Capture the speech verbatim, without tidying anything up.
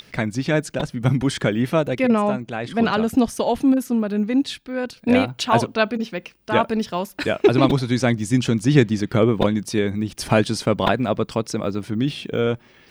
Kein Sicherheitsglas wie beim Burj Khalifa, da genau. geht es dann gleich runter. Wenn alles noch so offen ist und man den Wind spürt. Ja. Nee, ciao, also, da bin ich weg. Da ja. bin ich raus. Ja, also man muss natürlich sagen, die sind schon sicher, diese Körbe, wollen jetzt hier nichts Falsches verbreiten, aber trotzdem, also für mich äh,